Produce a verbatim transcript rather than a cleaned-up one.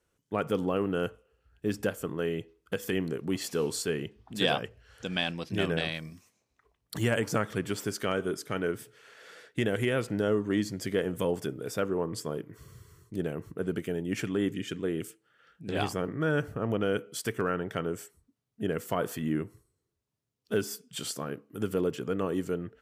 like the loner is definitely a theme that we still see today. Yeah, the man with no you know? name. Yeah, exactly. Just this guy that's kind of, you know, he has no reason to get involved in this. Everyone's like, you know, at the beginning, you should leave, you should leave. And yeah. he's like, nah, I'm going to stick around and kind of, you know, fight for you as just like the villager. They're not even